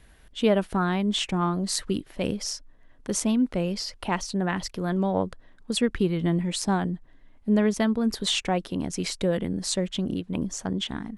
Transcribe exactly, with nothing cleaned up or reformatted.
She had a fine, strong, sweet face. The same face, cast in a masculine mold, was repeated in her son, and the resemblance was striking as he stood in the searching evening sunshine.